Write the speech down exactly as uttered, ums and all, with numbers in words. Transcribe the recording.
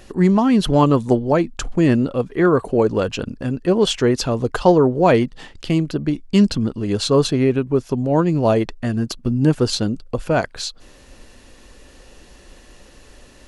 reminds one of the white twin of Iroquois legend and illustrates how the color white came to be intimately associated with the morning light and its beneficent effects.